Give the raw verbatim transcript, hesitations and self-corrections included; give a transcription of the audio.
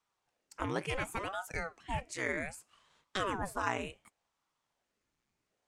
I'm looking at some of those old pictures, and it was like,